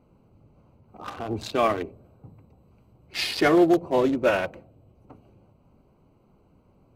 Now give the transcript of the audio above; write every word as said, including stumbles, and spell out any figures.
I'm sorry. Cheryl will call you back.